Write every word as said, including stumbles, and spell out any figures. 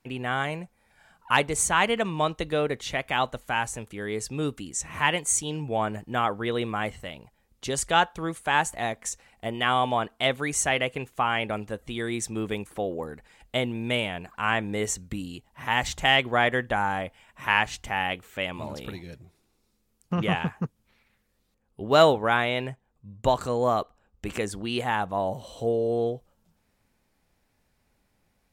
ninety-nine. I decided a month ago to check out the Fast and Furious movies. Hadn't seen one, not really my thing. Just got through Fast X, and now I'm on every site I can find on the theories moving forward. And man, I miss B. Hashtag ride or die. Hashtag family. That's pretty good. Yeah. Well, Ryan, buckle up, because we have a whole